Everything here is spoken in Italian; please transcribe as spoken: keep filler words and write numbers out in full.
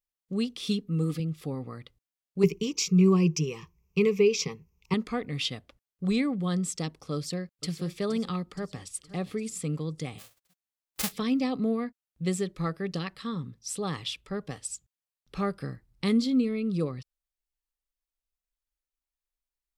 We keep moving forward. With each new idea, innovation, and partnership, we're one step closer to fulfilling our purpose every single day. To find out more, visit parker.com slash purpose. Parker, engineering your